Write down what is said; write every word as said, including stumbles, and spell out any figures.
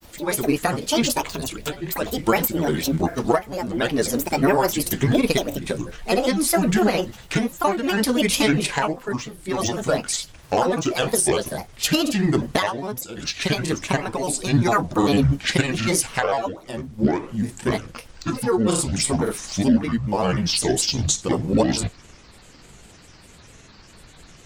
So we found that changes that chemistry. It breaks the illusion directly on the mechanisms that neurons use to communicate with each other, and in so doing, can fundamentally change how a person feels and thinks. I want to emphasize that changing the balance and exchange of chemicals in your brain changes how and what you think. If there was some sort of fluid mind substance that was